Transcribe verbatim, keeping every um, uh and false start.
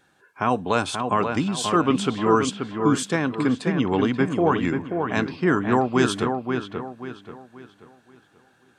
How blessed How are blessed these are servants these of yours servants of yours who stand who continually, stand continually before you, before you and hear and your wisdom. Your wisdom.